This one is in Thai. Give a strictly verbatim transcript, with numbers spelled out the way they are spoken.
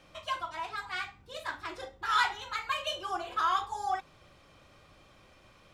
ไม่เกี่ยวกับอะไรทั้งนั้นที่สำคัญคือตอนนี้มันไม่ได้อยู่ในท้องกู